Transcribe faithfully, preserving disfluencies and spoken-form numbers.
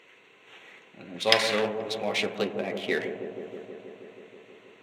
And there's also this washer plate back here.